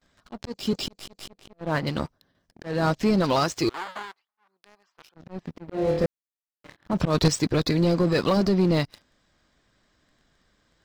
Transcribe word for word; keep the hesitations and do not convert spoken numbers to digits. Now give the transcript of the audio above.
opet Hitler ranjeno. Gaddafi je na vlasti u devetsto šezdeset devete. a protesti protiv njegove vladavine